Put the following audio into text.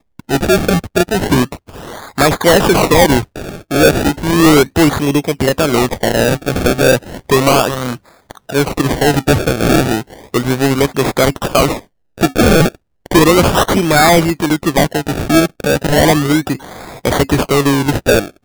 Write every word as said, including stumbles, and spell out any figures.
Mas com essa série, eu achei que, pô, isso mudou completamente, cara. Tem uma construção de personagem, o desenvolvimento dos caras que faz querendo assistir mais e entender o que vai acontecer, era muito essa questão do mistério.